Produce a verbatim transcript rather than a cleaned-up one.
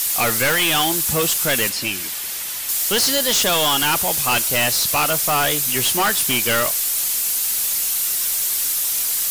our very own post-credit scene. Listen to the show on Apple Podcasts, Spotify, your smart speaker,